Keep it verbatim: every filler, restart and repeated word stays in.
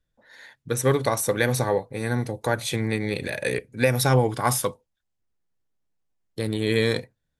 بس برضه بتعصب، لعبة صعبة يعني، أنا متوقعتش إن إن- لا، لعبة صعبة وبتعصب يعني.